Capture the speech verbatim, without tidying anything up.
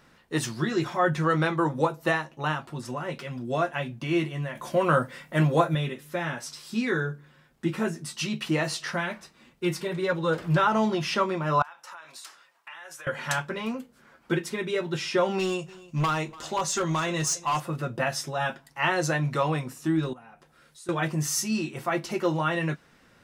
It's really hard to remember what that lap was like and what I did in that corner and what made it fast. Here, because it's G P S tracked, it's going to be able to not only show me my lap times as they're happening, but it's going to be able to show me my plus or minus off of the best lap as I'm going through the lap. So I can see if I take a line in a